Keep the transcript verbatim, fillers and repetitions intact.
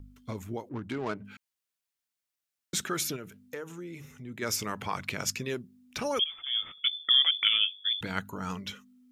of what we're doing. Kirsten, of every new guest in our podcast, can you tell us background